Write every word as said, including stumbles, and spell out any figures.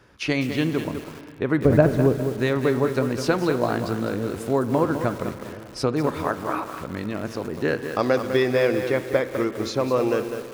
change into them. Everybody, that's what, everybody worked on the assembly lines in the, the Ford Motor Company. So they were hard rock. I mean, you know, that's all they did. I remember being there in the Jeff Beck group, and someone had